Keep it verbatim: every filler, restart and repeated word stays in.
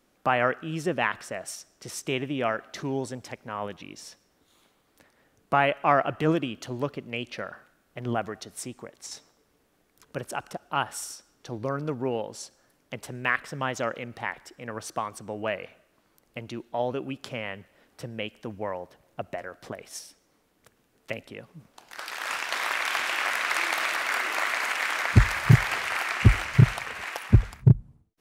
by our ease of access to state-of-the-art tools and technologies, by our ability to look at nature and leverage its secrets. But it's up to us to learn the rules and to maximize our impact in a responsible way and do all that we can to make the world a better place. Thank you.